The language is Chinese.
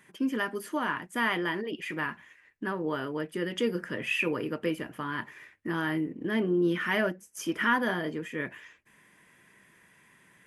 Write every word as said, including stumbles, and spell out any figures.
听起来不错啊，在兰里是吧？那我我觉得这个可是我一个备选方案。呃，那你还有其他的就是